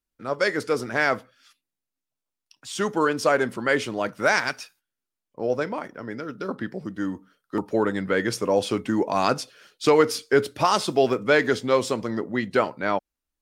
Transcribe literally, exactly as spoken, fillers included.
Now, Vegas doesn't have super inside information like that. Well, they might. I mean, there, there are people who do good reporting in Vegas that also do odds. So it's it's possible that Vegas knows something that we don't. Now,